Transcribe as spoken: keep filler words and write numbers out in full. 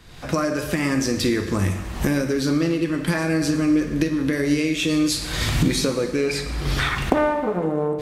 Apply the fans into your playing. Uh, there's a many different patterns, different different variations. Do stuff like this.